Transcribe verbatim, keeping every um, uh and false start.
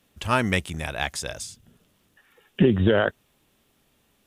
time making that access. Exactly.